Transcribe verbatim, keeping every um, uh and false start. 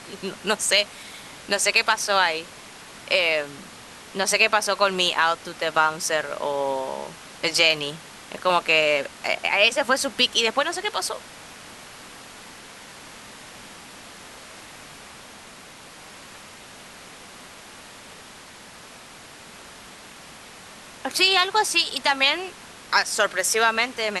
no, no sé, no sé qué pasó ahí. Eh, no sé qué pasó con mi Out the Bouncer o Jenny. Es como que eh, ese fue su pick y después no sé qué pasó. Sí, algo así. Y también, ah, sorpresivamente, me